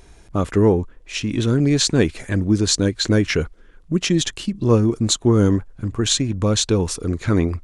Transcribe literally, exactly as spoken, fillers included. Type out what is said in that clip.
After all, she is only a snake, and with a snake's nature, which is to keep low and squirm and proceed by stealth and cunning.